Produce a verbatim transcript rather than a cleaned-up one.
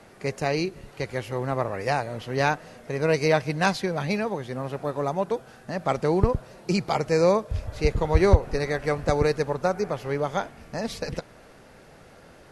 que está ahí, que, que eso es una barbaridad. Eso ya, primero hay que ir al gimnasio, imagino, porque si no, no se puede con la moto, ¿eh? Parte uno, y parte dos, si es como yo, tiene que alquilar un taburete portátil para subir y bajar, ¿eh?